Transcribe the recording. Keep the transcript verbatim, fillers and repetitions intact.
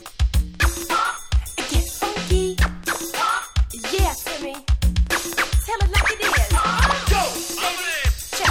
Get funky. Yeah, Timmy. Tell it like it is.